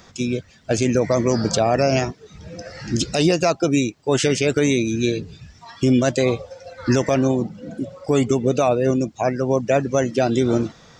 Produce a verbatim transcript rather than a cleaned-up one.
की है असी लोगों को बचा रहे हैं। अजे तक भी कोशिश एक ही है, हिम्मत है लोगों को कोई डुबदा हो उन्हें फड़ लवो, डेड बॉडी जाती